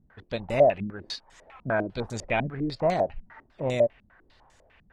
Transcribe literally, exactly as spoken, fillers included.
been dad. He was not a business guy, but he was dad. And